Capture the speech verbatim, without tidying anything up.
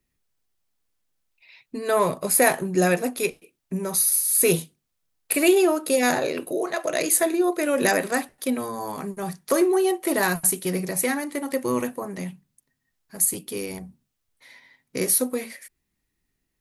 No, o sea, la verdad que no sé. Creo que alguna por ahí salió, pero la verdad es que no, no estoy muy enterada, así que desgraciadamente no te puedo responder. Así que eso pues,